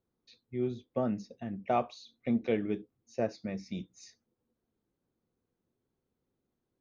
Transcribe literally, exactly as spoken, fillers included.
Use buns and tops sprinkled with sesame seeds.